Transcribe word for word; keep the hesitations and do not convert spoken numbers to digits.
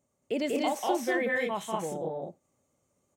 It is, it is also, also very possible